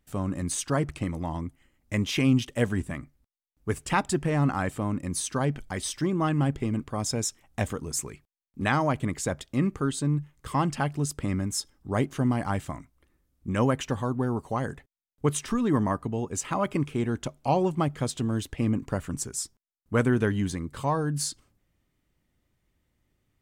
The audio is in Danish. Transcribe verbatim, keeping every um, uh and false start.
iPhone and Stripe came along and changed everything. With Tap to Pay on iPhone and Stripe, I streamlined my payment process effortlessly. Now I can accept in-person, contactless payments right from my iPhone. No extra hardware required. What's truly remarkable is how I can cater to all of my customers' payment preferences, whether they're using cards,